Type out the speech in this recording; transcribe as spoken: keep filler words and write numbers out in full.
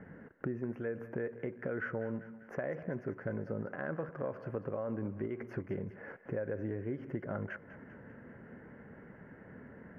bis ins letzte Eckerl schon zeichnen zu können, sondern einfach darauf zu vertrauen, den Weg zu gehen, der, der sich richtig angeschaut hat.